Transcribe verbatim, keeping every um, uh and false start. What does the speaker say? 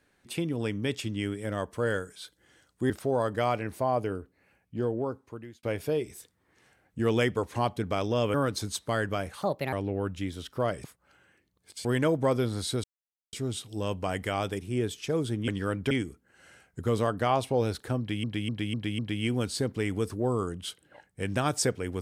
continually mention you in our prayers. We, for our God and Father, your work produced by faith, your labor prompted by love, and endurance inspired by hope in our Lord Jesus Christ. For we know, brothers and sisters, loved by God, that he has chosen you and you're unto you, because our gospel has come to you, to you, to you, to you, to you, and simply with words, and not simply with